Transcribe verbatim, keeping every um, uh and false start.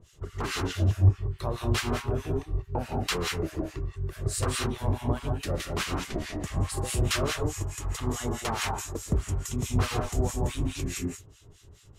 Searching for my why. Do you know who you